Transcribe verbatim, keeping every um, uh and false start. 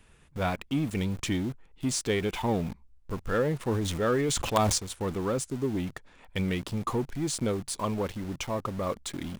That evening, too, he stayed at home, preparing for his various classes for the rest of the week and making copious notes on what he would talk about to each.